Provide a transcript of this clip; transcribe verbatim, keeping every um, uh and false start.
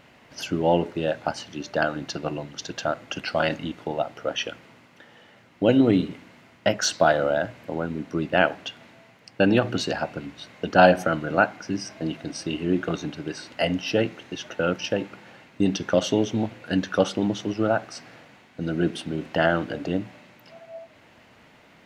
through all of the air passages down into the lungs to, to try and equal that pressure. When we expire air, or when we breathe out, then the opposite happens. The diaphragm relaxes, and you can see here it goes into this N shape, this curved shape. The intercostals, intercostal muscles relax, and the ribs move down and in.